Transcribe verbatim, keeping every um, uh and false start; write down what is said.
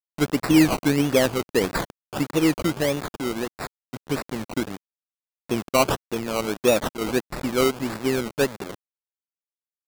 with the tears streaming down her face. She put her two hands to her lips and kissed him to them. Then crossing on her desk, her lips, she lowered his ear and fed them.